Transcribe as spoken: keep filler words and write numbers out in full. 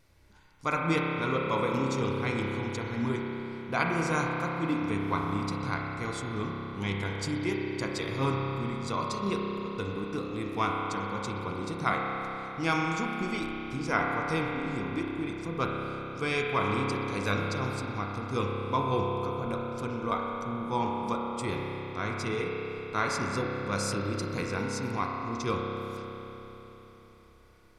Và đặc biệt là Luật Bảo vệ môi trường hai nghìn không trăm hai mươi đã đưa ra các quy định về quản lý chất thải theo xu hướng ngày càng chi tiết, chặt chẽ hơn, quy định rõ trách nhiệm của từng đối tượng liên quan trong quá trình quản lý chất thải, nhằm giúp quý vị thính giả có thêm những hiểu biết quy định pháp luật về quản lý chất thải rắn trong sinh hoạt thông thường, bao gồm các hoạt động phân loại, thu gom, vận chuyển, tái chế, tái sử dụng và xử lý chất thải rắn sinh hoạt môi trường.